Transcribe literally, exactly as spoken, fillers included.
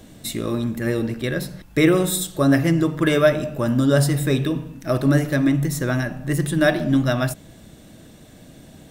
internet, donde quieras, pero cuando la gente lo prueba y cuando lo hace efecto, automáticamente se van a decepcionar y nunca más